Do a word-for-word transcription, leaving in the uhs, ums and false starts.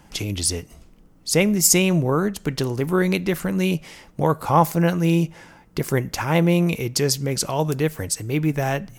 changes it. Saying the same words, but delivering it differently, more confidently, different timing, it just makes all the difference. And maybe that